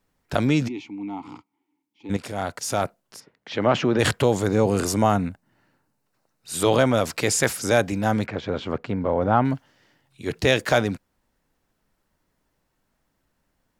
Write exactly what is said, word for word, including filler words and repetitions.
תמיד יש מונח שנקרא קצת, כשמשהו דרך טוב ולאורך זמן, זורם עליו כסף, זה הדינמיקה של השווקים בעולם, יותר קל עם